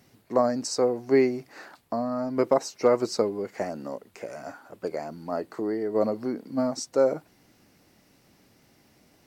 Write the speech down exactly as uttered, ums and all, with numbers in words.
blind, sorry. I'm a bus driver, so I cannot care. I began my career on a Route Master.